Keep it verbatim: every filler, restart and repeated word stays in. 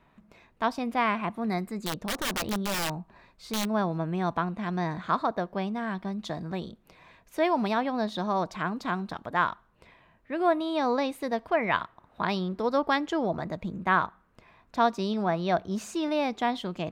到现在还不能自己妥妥的应用，是因为我们没有帮他们好好的归纳跟整理，所以我们要用的时候常常找不到。如果你也有类似的困扰，欢迎多多关注我们的频道。超级英文也有一系列专属给